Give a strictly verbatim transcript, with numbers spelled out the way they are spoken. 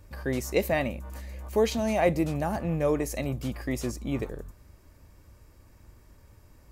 decrease, if any. Fortunately, I did not notice any decreases either.